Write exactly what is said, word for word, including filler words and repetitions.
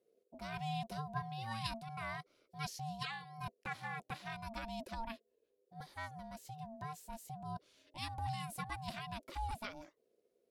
ꯒꯥꯔꯤ ꯊꯧꯕ ꯃꯤꯑꯣꯏ ꯑꯗꯨꯅ ꯉꯁꯤ ꯌꯥꯝꯅ ꯇꯍꯥ-ꯇꯍꯥꯅ ꯒꯥꯔꯤ ꯊꯧꯔꯦ꯫ ꯃꯍꯥꯛꯅ ꯃꯁꯤꯒꯤ ꯕꯁ ꯑꯁꯤꯕꯨ ꯑꯦꯝꯕꯨꯂꯦꯟꯁ ꯑꯃꯅꯤ ꯍꯥꯏꯅ ꯈꯜꯂꯖꯥꯠꯂꯥ?